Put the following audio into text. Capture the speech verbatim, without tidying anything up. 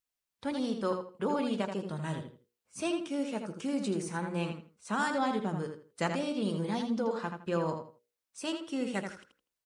トニーとローリーだけとなる。せんきゅうひゃくきゅうじゅうさんねん、サードアルバム、ザ・ベーリー・グラインドを発表。せんきゅうひゃく